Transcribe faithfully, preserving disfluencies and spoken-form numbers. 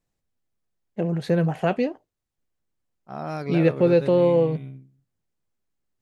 evoluciones más rápidas. Ah, Y claro, después pero de todo, tení...